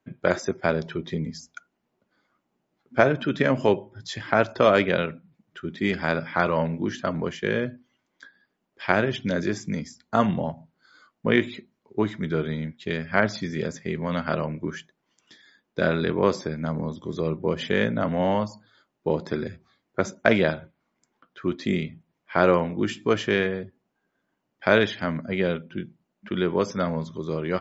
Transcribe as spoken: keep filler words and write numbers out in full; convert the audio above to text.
بحث پر توتی نیست. پر توتی هم خب هر تا اگر توتی حرام گوشت هم باشه پرش نجس نیست، اما ما یک حکمی داریم که هر چیزی از حیوان حرام گوشت در لباس نمازگزار باشه نماز باطله. پس اگر توتی حرام گوشت باشه پرش هم اگر تو, تو لباس نمازگزار یا